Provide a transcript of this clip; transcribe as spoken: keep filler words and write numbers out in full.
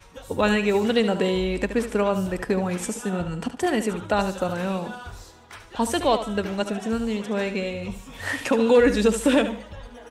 어, 만약에 오늘이나 내일 넷플릭스 들어갔는데 그 영화 있었으면 탑텐에 지금 있다 하셨잖아요. 봤을 것 같은데 뭔가 지금 진호님이 저에게 경고를 주셨어요.